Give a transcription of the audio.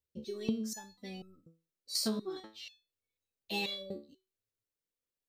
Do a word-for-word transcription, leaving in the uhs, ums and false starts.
doing something so much, and